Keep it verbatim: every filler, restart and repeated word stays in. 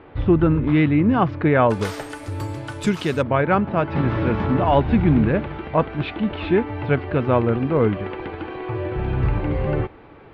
Sudan üyeliğini askıya aldı. Türkiye'de bayram tatili sırasında altı günde altmış iki kişi trafik kazalarında öldü.